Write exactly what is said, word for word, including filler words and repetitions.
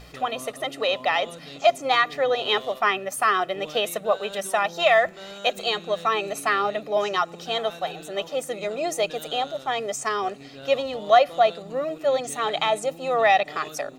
twenty-six inch waveguides, it's naturally amplifying the sound. In the case of what we just saw here, it's amplifying the sound and blowing out the candle flames. In the case of your music, it's amplifying the sound, giving you lifelike, room-filling sound as if you were at a concert.